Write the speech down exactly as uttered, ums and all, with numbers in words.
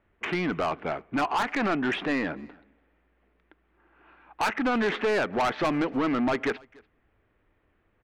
keen about that. Now, I can understand. I can understand why some women might get